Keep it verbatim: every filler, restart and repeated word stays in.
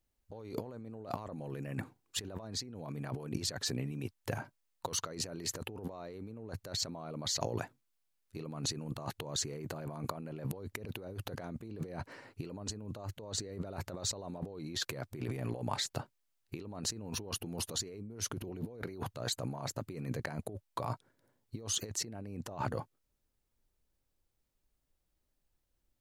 Oi, ole minulle armollinen, sillä vain sinua minä voin isäkseni nimittää, koska isällistä turvaa ei minulle tässä maailmassa ole. Ilman sinun tahtoasi ei taivaan kannelle voi kertyä yhtäkään pilveä, ilman sinun tahtoasi ei välähtävä salama voi iskeä pilvien lomasta. Ilman sinun suostumustasi ei myrskytuuli voi riuhtaista maasta pienintäkään kukkaa, jos et sinä niin tahdo.